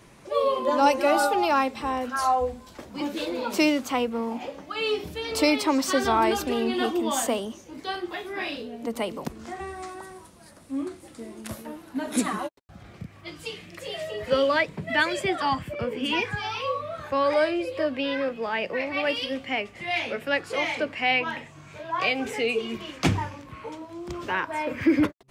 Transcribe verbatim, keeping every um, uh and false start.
Light goes from the iPad to the table to Thomas's eyes, meaning he can see the table. The light bounces off of here, follows the beam of light all the way to the peg, reflects off the peg into that.